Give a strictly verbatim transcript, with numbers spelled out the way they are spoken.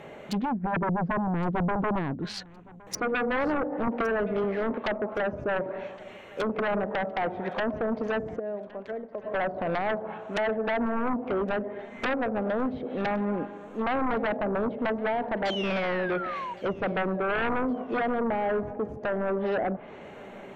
de vida dos animais abandonados. Se o governo inteiro agir junto com a população, entrando com a parte de conscientização, controle populacional, vai ajudar muito e vai, provavelmente, não, não imediatamente, mas vai acabar diminuindo esse abandono e animais que estão hoje